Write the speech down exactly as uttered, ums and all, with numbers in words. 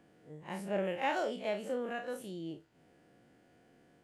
al supermercado y te aviso en un rato si